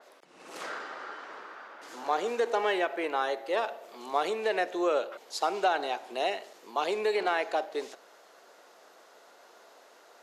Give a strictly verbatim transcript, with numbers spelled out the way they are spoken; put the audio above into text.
මහින්ද තමයි අපේ නායකයා. මහින්ද නැතුව සන්දානයක් නැහැ. මහින්දගේ නායකත්වයෙන්